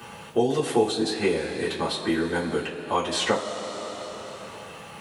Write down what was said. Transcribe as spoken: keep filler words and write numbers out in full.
All the forces here, it must be remembered, are destructive.